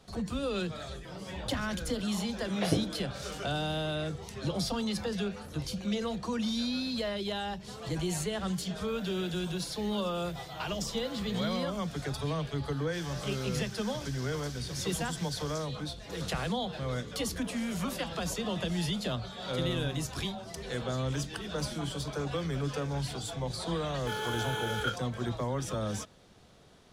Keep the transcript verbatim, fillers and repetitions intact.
On peut euh, caractériser ta musique. Euh, on sent une espèce de, de petite mélancolie. Il y a, y a, y a des airs un petit peu de, de, de son euh, à l'ancienne, je vais ouais, dire. Ouais, un peu quatre-vingts, un peu cold wave. Un peu, exactement. Un peu new wave, ouais, bien sûr. C'est ça. Ce morceau-là en plus. Et carrément. Ouais, ouais. Qu'est-ce que tu veux faire passer dans ta musique ? Quel euh, est l'esprit ? Eh ben, l'esprit bah, sur, sur cet album et notamment sur ce morceau-là, pour les gens qui auront capté un peu les paroles, ça.